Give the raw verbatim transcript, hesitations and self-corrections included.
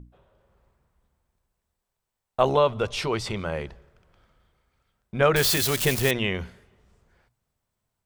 I love the choice he made. Notice as we continue,